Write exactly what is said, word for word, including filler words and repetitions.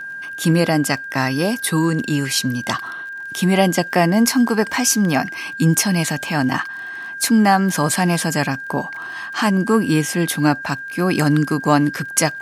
김혜란 작가의 좋은 이웃입니다. 김혜란 작가는 천구백팔십 년 인천에서 태어나 충남 서산에서 자랐고 한국예술종합학교 연극원 극작